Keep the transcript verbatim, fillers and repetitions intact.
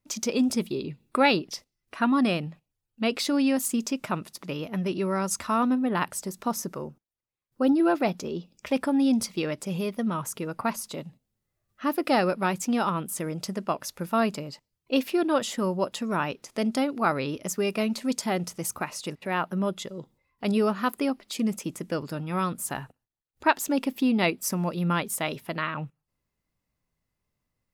To, to interview. Great. Come on in. Make sure you are seated comfortably and that you are as calm and relaxed as possible. When you are ready, click on the interviewer to hear them ask you a question. Have a go at writing your answer into the box provided. If you're not sure what to write, then don't worry, as we are going to return to this question throughout the module, and you will have the opportunity to build on your answer. Perhaps make a few notes on what you might say for now.